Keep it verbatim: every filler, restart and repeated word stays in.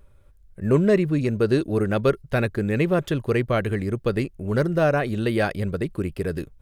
நுண்ணறிவு என்பது ஒரு நபர் தனக்கு நினைவாற்றல் குறைபாடுகள் இருப்பதை உணர்ந்தாரா இல்லையா என்பதைக் குறிக்கிறது.